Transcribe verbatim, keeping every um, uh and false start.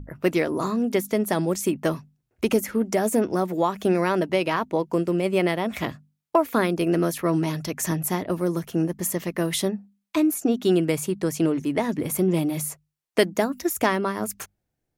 with your long-distance amorcito. Because who doesn't love walking around the Big Apple con tu media naranja? Or finding the most romantic sunset overlooking the Pacific Ocean? And sneaking in besitos inolvidables in Venice. The Delta SkyMiles